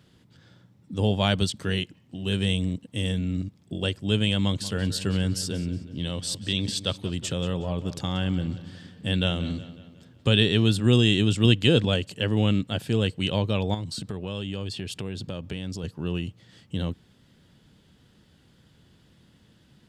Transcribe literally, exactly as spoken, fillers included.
the whole vibe was great. Living in, like, living amongst, amongst our instruments, instruments and, you know, being stuck with each other a lot of the time. And, and, um, but it, it was really, it was really good. Like, everyone, I feel like we all got along super well. You always hear stories about bands, like, really, you know,